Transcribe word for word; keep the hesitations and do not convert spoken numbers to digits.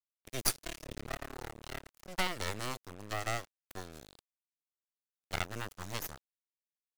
이 직접적이지만 한 달 내내 누군가가 그 야근을 더해서